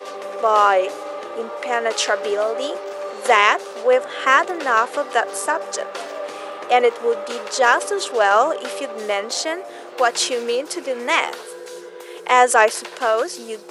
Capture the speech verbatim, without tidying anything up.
by impenetrability that we've had enough of that subject. And it would be just as well if you'd mention what you mean to do next, as I suppose you